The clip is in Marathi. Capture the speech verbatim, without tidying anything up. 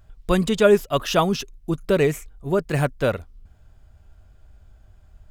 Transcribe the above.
पंचेचाळीस अक्षांश उत्तरेस व त्र्याहत्तर.